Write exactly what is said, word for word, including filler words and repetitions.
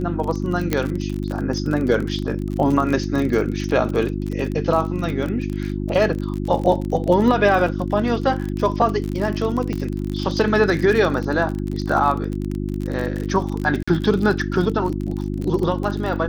babasından görmüş, işte annesinden görmüş, işte onun annesinden görmüş falan, böyle etrafından görmüş. Eğer o, o, onunla beraber kapanıyorsa, çok fazla inanç olmadığı için sosyal medyada görüyor mesela, işte abi e, çok hani kültürden kültürden uzaklaşmaya